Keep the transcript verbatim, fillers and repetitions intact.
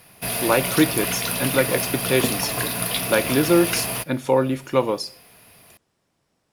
Like crickets and like expectations, like lizards and four-leaf clovers.